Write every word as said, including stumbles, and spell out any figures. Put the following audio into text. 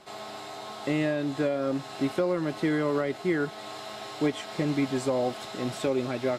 and um, the filler material right here, which can be dissolved in sodium hydroxide.